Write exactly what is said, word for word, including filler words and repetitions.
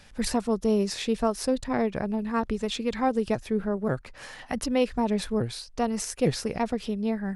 For several days, she felt so tired and unhappy that she could hardly get through her work, and to make matters worse, Dennis scarcely ever came near her.